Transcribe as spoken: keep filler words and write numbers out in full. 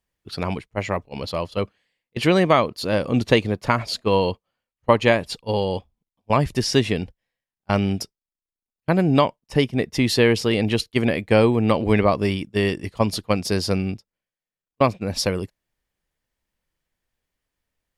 and how much pressure I put on myself. So it's really about uh, undertaking a task or project or life decision and kind of not taking it too seriously and just giving it a go and not worrying about the, the, the consequences and not necessarily